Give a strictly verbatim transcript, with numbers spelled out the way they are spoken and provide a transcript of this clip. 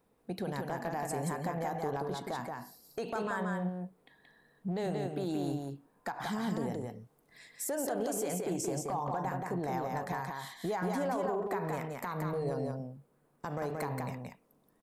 มิถุนากรกฎาคมสิงหากันยาตุลาพฤศจิกาอีกประมาณหนึ่งปีกับห้าเดือนซึ่งตอนนี้เสียงปี่เสียงกลองก็ดังขึ้นแล้วนะคะอย่างที่เรารู้กันเนี่ยการเมืองอเมริกันเนี่ย